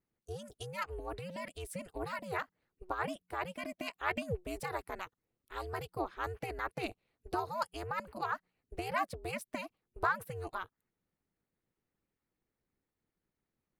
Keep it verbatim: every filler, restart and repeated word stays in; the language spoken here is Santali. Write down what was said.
ᱤᱧ ᱤᱧᱟᱹᱜ ᱢᱚᱰᱩᱞᱟᱨ ᱤᱥᱤᱱ ᱚᱲᱟᱜ ᱨᱮᱭᱟᱜ ᱵᱟᱹᱲᱤᱡ ᱠᱟᱹᱨᱤᱜᱚᱨᱤᱛᱮ ᱟᱹᱰᱤᱧ ᱵᱮᱡᱟᱨ ᱟᱠᱟᱱᱟ ᱾ ᱟᱞᱢᱟᱨᱤ ᱠᱚ ᱦᱟᱱᱛᱮ ᱱᱟᱛᱮ ᱫᱚᱦᱚ ᱮᱢᱟᱱ ᱠᱚᱣᱟᱜ ᱫᱮᱨᱟᱡᱽ ᱵᱮᱥᱛᱮ ᱵᱟᱝ ᱥᱤᱧᱚᱜᱼᱟ ᱾